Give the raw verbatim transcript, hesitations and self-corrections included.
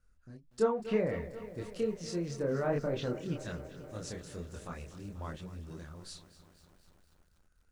I don't care. If Katie says to arrive, I shall eat them, answered Phil defiantly, marching into the house.